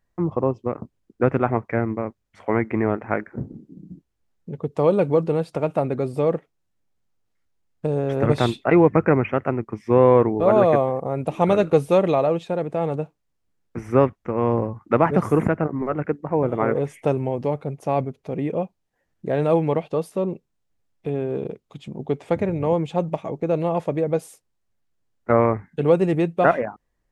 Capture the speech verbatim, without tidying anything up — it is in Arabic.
عم خلاص بقى. دلوقتي اللحمة بكام بقى؟ سبعمية جنيه ولا حاجة؟ أنا كنت اقول لك برضه إن انا اشتغلت عند جزار. أه اشتغلت عند، بس. أيوة فاكرة ما اشتغلت عند الجزار وقال لك ال- اه، عند حماده الجزار اللي على اول الشارع بتاعنا ده. بالظبط اه، ذبحت الخروف يس. ساعتها لما قال لك اذبحه ولا ما اه يا عرفتش؟ اسطى، الموضوع كان صعب بطريقه. يعني انا اول ما رحت اصلا أه كنت كنت فاكر ان هو مش هذبح او كده، ان انا اقف ابيع بس. اه. الواد اللي لا بيذبح. يعني.